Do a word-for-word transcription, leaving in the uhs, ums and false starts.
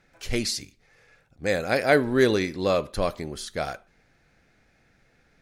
Casey. Man, I, I really love talking with Scott.